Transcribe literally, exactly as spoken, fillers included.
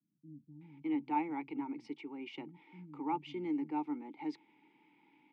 In a dire economic situation, corruption in the government has